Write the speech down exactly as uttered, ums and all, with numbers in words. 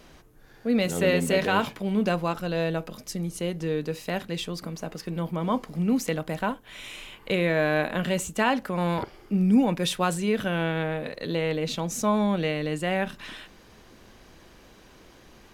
Oui, mais c'est, c'est rare pour nous d'avoir le, l'opportunité de, de faire les choses comme ça, parce que normalement, pour nous, c'est l'opéra. Et euh, un récital, quand nous, on peut choisir euh, les, les chansons, les, les airs,